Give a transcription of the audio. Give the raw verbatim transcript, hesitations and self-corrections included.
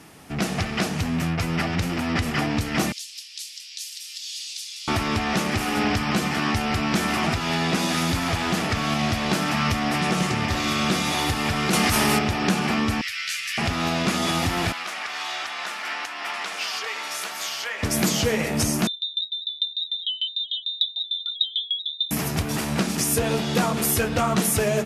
Sedam, sedam, sedam.